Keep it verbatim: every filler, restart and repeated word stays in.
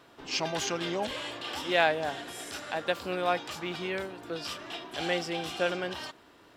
Champs-sur-Lyon? Yeah, yeah. I definitely like to be here. It was an amazing tournament.